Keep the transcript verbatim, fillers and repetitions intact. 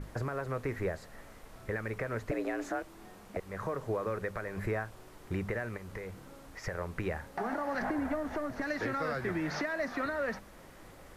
Las malas noticias. El americano Stevie Johnson, el mejor jugador de Palencia, literalmente se rompía. Buen robo de Stevie Johnson, se ha lesionado Stevie, se ha lesionado Stevie.